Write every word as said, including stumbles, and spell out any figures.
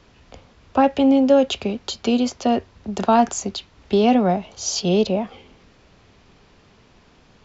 папины дочки четыреста двадцать первая серия